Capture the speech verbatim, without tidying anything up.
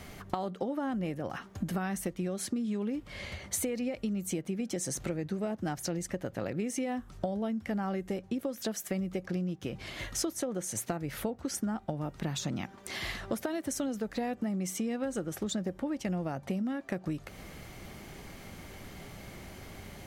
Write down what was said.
A od ova nedela, dvadeset osmi juli, serija иницијативи ќе се спроведуваат на австралиската телевизија, онлайн каналите и во здравствените клиники, со цел да се стави фокус на ова прашање. Останете со нас до крајот на емисијава за да слушнете повеќе на оваа тема, како и